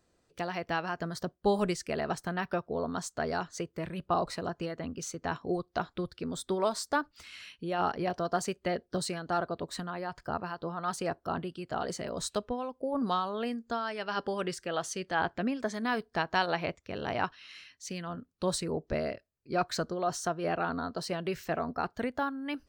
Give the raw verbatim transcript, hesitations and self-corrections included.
Lähdetään vähän tämmöistä pohdiskelevasta näkökulmasta ja sitten ripauksella tietenkin sitä uutta tutkimustulosta. Ja, ja tota, sitten tosiaan tarkoituksena on jatkaa vähän tuohon asiakkaan digitaaliseen ostopolkuun, mallintaa ja vähän pohdiskella sitä, että miltä se näyttää tällä hetkellä. Ja siinä on tosi upea jakso tulossa, vieraana on tosiaan Differon Katri Tanni,